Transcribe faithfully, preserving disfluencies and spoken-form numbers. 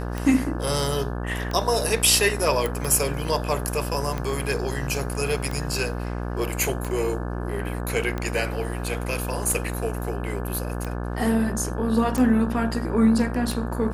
Ee, ama hep şey de vardı. Mesela Luna Park'ta falan böyle oyuncaklara binince böyle çok e, böyle yukarı giden oyuncaklar falansa bir korku oluyordu zaten. Evet, o zaten Luna Park'taki oyuncaklar çok korkunç.